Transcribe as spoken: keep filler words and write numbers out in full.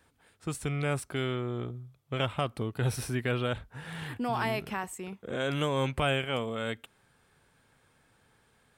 să stârnească rahatul, ca să zic așa. Nu, aia e Cassie. Nu, îmi pare rău.